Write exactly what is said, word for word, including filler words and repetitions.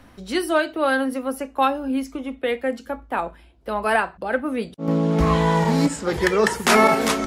dezoito anos e você corre o risco de perca de capital. Então agora, bora pro vídeo. Isso, vai quebrar o suco.